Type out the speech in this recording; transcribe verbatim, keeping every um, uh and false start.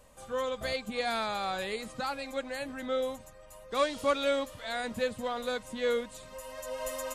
Slovakia. He's starting with an entry move, going for the loop, and this one looks huge.